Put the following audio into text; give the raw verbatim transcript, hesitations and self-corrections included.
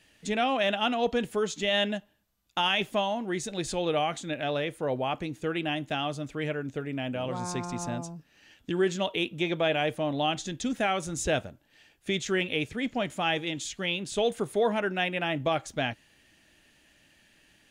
You know, an unopened first-gen iPhone recently sold at auction at L A for a whopping thirty-nine thousand three hundred thirty-nine dollars and sixty cents. Wow. The original eight gigabyte iPhone launched in two thousand seven, featuring a three point five inch screen, sold for four hundred ninety-nine bucks back.